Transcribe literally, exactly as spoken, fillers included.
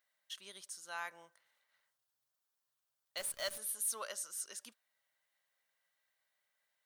schwierig zu sagen. Es, es, es ist so, es, ist, es gibt